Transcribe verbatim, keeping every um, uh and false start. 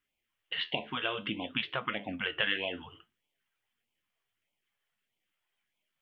Esta fue la última pista para completar el álbum.